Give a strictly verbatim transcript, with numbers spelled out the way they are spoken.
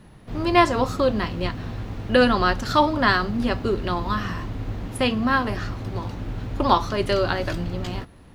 ไม่แน่ใจว่าคืนไหนเนี่ยเดินออกมาจะเข้าห้องน้ำเหยียบอึน้องอะค่ะเซ็งมากเลยค่ะคุณหมอคุณหมอเคยเจออะไรแบบนี้ไหม